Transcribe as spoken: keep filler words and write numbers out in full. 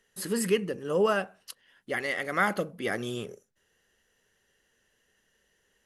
مستفز جدا، اللي هو يعني يا جماعه طب يعني